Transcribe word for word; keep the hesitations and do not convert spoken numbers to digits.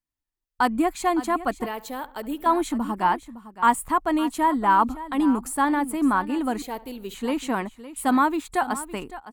अध्यक्षांच्या पत्राच्या अधिकांश भागात आस्थापनेच्या लाभ आणि नुकसानाचे मागील वर्षातील विश्लेषण समाविष्ट असते.